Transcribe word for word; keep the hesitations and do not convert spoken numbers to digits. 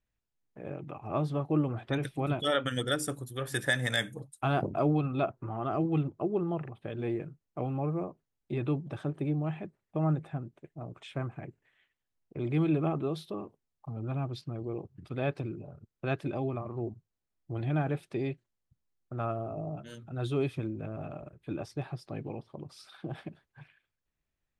آه، بقى خلاص بقى كله انت محترف كنت ولا. بتهرب من المدرسة وكنت بتروح تتهان هناك برضه؟ انا اول لا ما هو انا اول اول مره فعليا اول مره يا دوب دخلت جيم واحد طبعا اتهمت، انا ما كنتش فاهم حاجه. الجيم اللي بعده يا اسطى كنا بنلعب سنايبرات، طلعت ال... طلعت الاول على الروم. ومن هنا عرفت ايه، انا مم. انا ذوقي في ال... في الاسلحه سنايبرات خلاص.